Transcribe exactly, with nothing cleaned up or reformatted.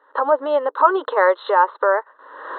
Come with me in the pony carriage, Jasper.